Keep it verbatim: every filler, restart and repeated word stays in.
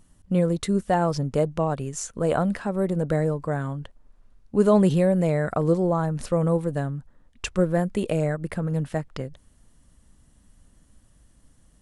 Nearly two thousand dead bodies lay uncovered in the burial ground, with only here and there a little lime thrown over them to prevent the air becoming infected.